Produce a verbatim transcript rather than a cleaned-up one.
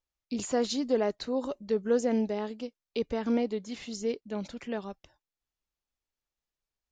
Il s'agit de la tour de Blosenberg et permet de diffuser dans toute l'Europe.